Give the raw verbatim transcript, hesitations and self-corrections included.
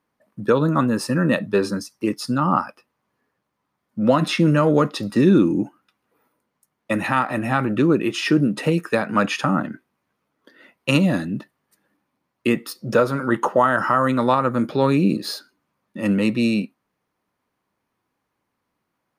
building on this internet business, it's not. Once you know what to do and how and how to do it, it shouldn't take that much time. And it doesn't require hiring a lot of employees. And maybe